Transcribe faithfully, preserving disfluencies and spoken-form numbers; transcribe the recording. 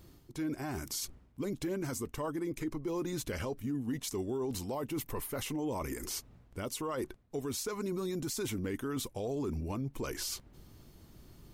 LinkedIn ads. LinkedIn has the targeting capabilities to help you reach the world's largest professional audience. That's right. Over seventy million decision makers all in one place.